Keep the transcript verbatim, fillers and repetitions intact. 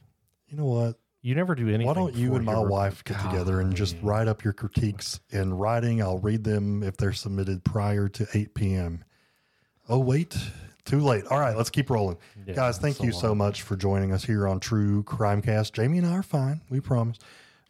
You know what? You never do anything. Why don't you and my wife get together and just write up your critiques in writing? I'll read them if they're submitted prior to eight p.m. Oh, wait. Too late. All right, let's keep rolling. Yeah, Guys, thank so you long. so much for joining us here on True Crimecast. Jamie and I are fine. We promise.